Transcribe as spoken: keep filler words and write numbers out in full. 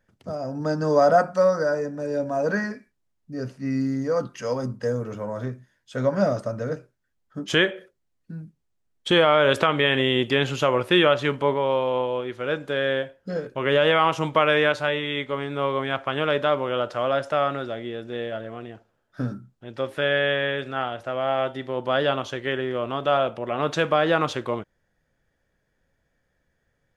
Ah, un menú barato que hay en medio de Madrid, dieciocho o veinte euros o algo así. Se comía bastante bien. Sí, sí, a ver, están bien y tienen su saborcillo así un poco diferente. Sí. Porque ya llevamos un par de días ahí comiendo comida española y tal, porque la chavala esta no es de aquí, es de Alemania. Entonces, nada, estaba tipo paella, no sé qué, y le digo, no tal, por la noche paella no se come.